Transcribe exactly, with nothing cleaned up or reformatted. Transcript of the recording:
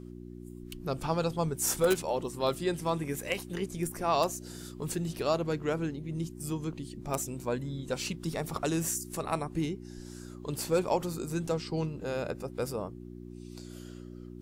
Dann fahren wir das mal mit zwölf Autos, weil vierundzwanzig ist echt ein richtiges Chaos und finde ich gerade bei Gravel irgendwie nicht so wirklich passend, weil die, da schiebt dich einfach alles von A nach B und zwölf Autos sind da schon äh, etwas besser.